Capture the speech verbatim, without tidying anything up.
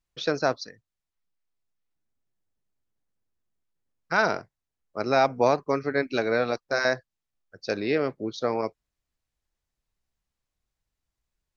Question आपसे। हाँ, मतलब आप बहुत कॉन्फिडेंट लग रहे हो लगता है। चलिए मैं पूछ रहा हूँ आप।